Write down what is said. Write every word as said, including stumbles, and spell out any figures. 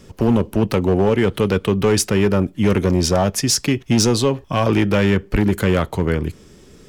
puno puta govorio to da je to doista jedan i organizacijski izazov, ali da je prilika jako velika.